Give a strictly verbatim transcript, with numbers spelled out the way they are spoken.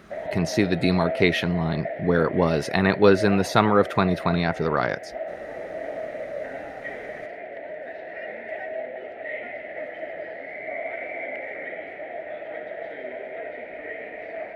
can see the demarcation line where it was, and it was in the summer of twenty twenty after the riots.